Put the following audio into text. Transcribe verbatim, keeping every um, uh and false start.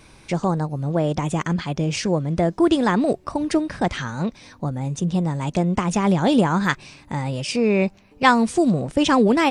之后呢，我们为大家安排的是我们的固定栏目空中课堂。我们今天呢来跟大家聊一聊哈，呃，也是让父母非常无奈